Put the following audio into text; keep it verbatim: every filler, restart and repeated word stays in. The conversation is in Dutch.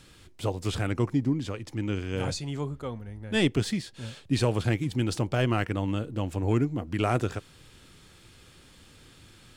zal het waarschijnlijk ook niet doen. Die zal iets minder... Uh... Ja, is in ieder geval gekomen, denk ik. Nee, nee precies. Ja. Die zal waarschijnlijk iets minder stampij maken dan, uh, dan Van Hooijdonk. Maar Bilater gaat...